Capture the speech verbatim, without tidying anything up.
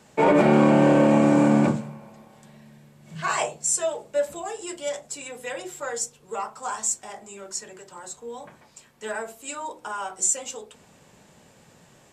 Hi, so before you get to your very first rock class at New York City Guitar School, there are a few uh, essential